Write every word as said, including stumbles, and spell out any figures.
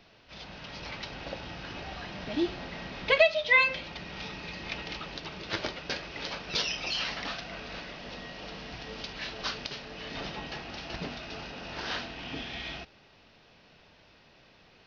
Ready? Go get your drink.